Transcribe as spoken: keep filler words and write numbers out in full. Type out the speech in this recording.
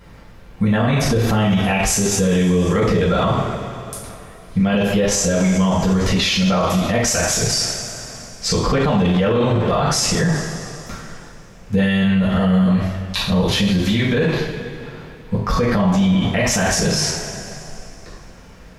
We now need to define the axis that it will rotate about. You might have guessed that we want the rotation about the x-axis. So click on the yellow box here. Then um, I will change the view a bit. We'll click on the x-axis.